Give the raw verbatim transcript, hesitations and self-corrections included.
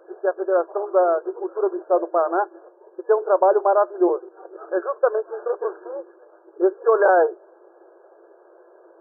que é a Federação da Agricultura do Estado do Paraná, que tem um trabalho maravilhoso. É justamente introduzir esse olhar